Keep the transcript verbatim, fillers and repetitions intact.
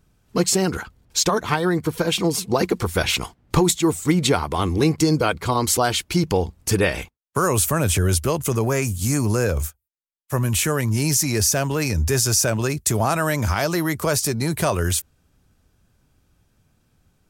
Like Sandra. Start hiring professionals like a professional. Post your free job on linkedin dot com slash people today. Burrow's furniture is built for the way you live. From ensuring easy assembly and disassembly to honoring highly requested new colors.